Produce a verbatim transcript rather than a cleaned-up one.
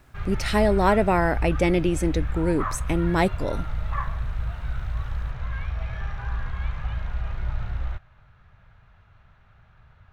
We tie a lot of our identities into groups, and Michael.